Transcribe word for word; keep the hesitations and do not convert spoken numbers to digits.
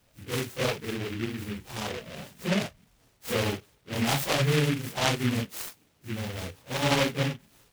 they felt they were losing power on Trump. So when I start hearing these arguments, you know, like, oh, don't,